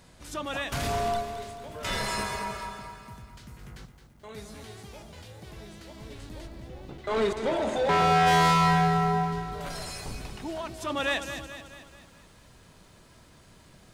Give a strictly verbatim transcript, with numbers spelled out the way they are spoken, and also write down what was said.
Someone in. Who wants some of this?